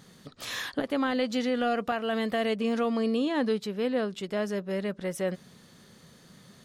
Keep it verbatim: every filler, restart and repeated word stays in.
La tema alegerilor parlamentare din România, Deutsche Welle îl citează pe reprezentant